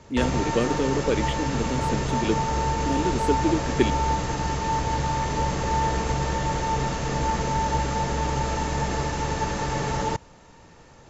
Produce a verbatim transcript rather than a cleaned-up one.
ഞാൻ ഒരുപാട് തവണ പരീക്ഷണം നടത്താൻ ശ്രമിച്ചെങ്കിലും നല്ല റിസൾട്ടുകൾ കിട്ടില്ല.